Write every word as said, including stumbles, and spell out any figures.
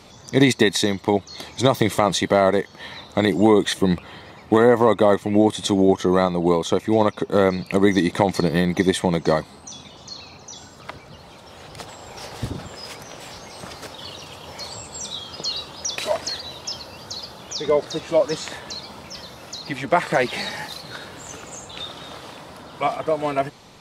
It is dead simple, there's nothing fancy about it, and it works from wherever I go, from water to water around the world. So if you want a, um, a rig that you're confident in, give this one a go. Big old fish like this gives you backache, but I don't mind having